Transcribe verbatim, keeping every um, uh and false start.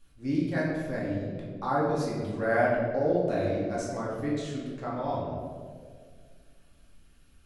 Weekend fate. I was in dread all day as my fix should come on.